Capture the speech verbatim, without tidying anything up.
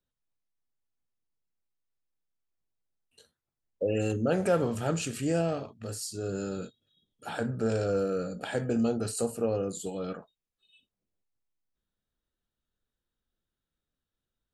آه، المانجا ما بفهمش فيها، بس آه، بحب آه، بحب المانجا الصفراء الصغيرة.